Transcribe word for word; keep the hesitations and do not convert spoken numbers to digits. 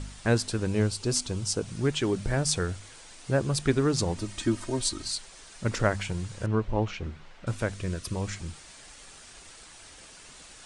As to the nearest distance at which it would pass her, that must be the result of two forces, attraction and repulsion, affecting its motion.